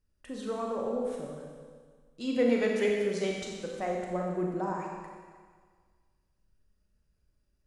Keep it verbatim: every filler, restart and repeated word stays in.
'Twas rather awful, even if it represented the fate one would like.